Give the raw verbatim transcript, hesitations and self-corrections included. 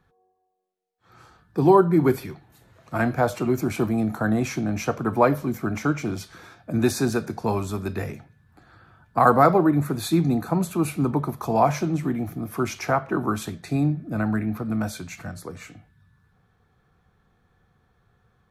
The Lord be with you. I'm Pastor Luther, serving Incarnation and Shepherd of Life Lutheran Churches, and this is At the Close of the Day. Our Bible reading for this evening comes to us from the book of Colossians, reading from the first chapter, verse eighteen, and I'm reading from the Message translation.